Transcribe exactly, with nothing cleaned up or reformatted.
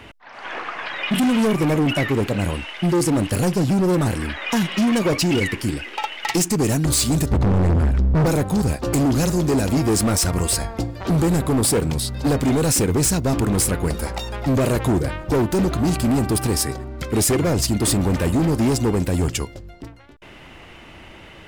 Yo me voy a ordenar un taco de camarón, dos de mantarraya y uno de marlin. Ah, y un aguachile al tequila. Este verano siéntete como en el mar. Barracuda, el lugar donde la vida es más sabrosa. Ven a conocernos. La primera cerveza va por nuestra cuenta. Barracuda, Cuauhtémoc mil quinientos trece. Reserva al ciento cincuenta y uno, diez noventa y ocho.